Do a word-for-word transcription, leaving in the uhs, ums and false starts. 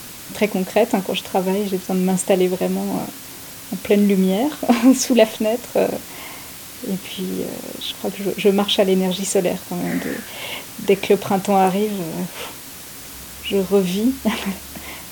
très concrète. Hein, quand je travaille, j'ai besoin de m'installer vraiment euh, en pleine lumière, sous la fenêtre. Euh, et puis, euh, je crois que je, je marche à l'énergie solaire quand même. De, dès que le printemps arrive, euh, je revis